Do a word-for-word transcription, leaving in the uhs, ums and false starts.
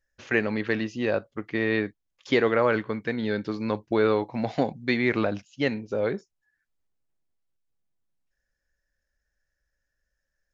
freno mi felicidad porque quiero grabar el contenido, entonces no puedo como vivirla al cien, ¿sabes?